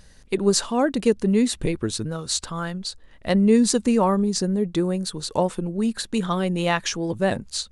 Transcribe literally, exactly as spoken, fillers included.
It was hard to get the newspapers in those times, and news of the armies and their doings was often weeks behind the actual events.